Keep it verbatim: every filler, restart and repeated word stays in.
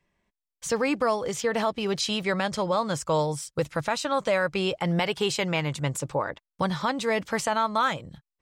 Cerebral is here to help you achieve your mental wellness goals with professional therapy and medication management support. one hundred percent online.